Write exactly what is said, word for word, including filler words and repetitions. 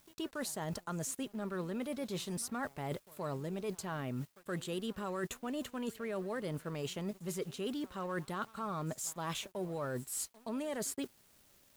fifty percent on the Sleep Number limited edition smart bed for a limited time. For J D Power twenty twenty-three award information, visit j d power dot com slash awards. Only at a Sleep